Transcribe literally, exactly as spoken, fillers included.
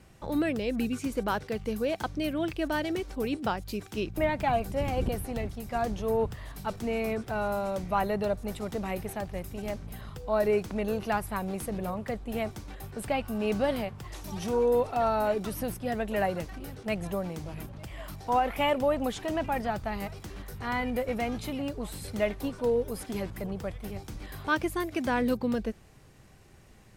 उमर ने बीबीसी से बात करते हुए अपने रोल के बारे में थोड़ी बातचीत की। मेरा कैरेक्टर है एक ऐसी लड़की का जो अपने वालिद और अपने छोटे भाई के साथ रहती है और एक मिडिल क्लास फैमिली से बिलोंग करती है। उसका एक नेबर है जो जिससे उसकी हर वक्त लड़ाई रहती है, नेक्स्ट डोर नेबर है। और खैर वो एक मुश्किल में पड़ जाता है एंड इवेंचुअली उस लड़की को उसकी हेल्प करनी पड़ती है। पाकिस्तान के दारुल हुकूमत